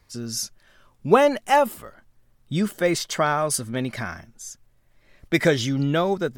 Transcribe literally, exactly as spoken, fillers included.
whenever you face trials of many kinds, because you know that